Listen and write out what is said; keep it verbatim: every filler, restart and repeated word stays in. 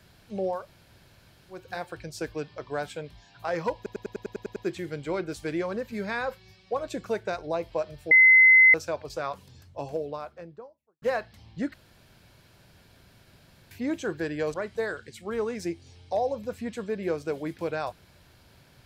more with African cichlid aggression. I hope that you've enjoyed this video, and if you have, why don't you click that like button for it does help us out a whole lot. And don't forget, you can future videos right there. It's real easy. All of the future videos that we put out